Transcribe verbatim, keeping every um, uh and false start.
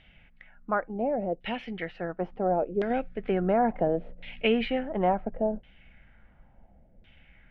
Martinair had passenger service throughout Europe, the Americas, Asia, and Africa.